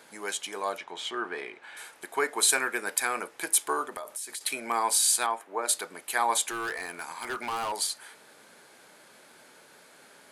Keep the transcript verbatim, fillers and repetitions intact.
U S Geological Survey. The quake was centered in the town of Pittsburgh, about sixteen miles southwest of McAlester and one hundred miles